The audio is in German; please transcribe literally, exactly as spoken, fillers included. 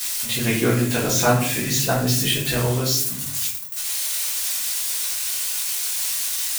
die Region interessant für islamistische Terroristen.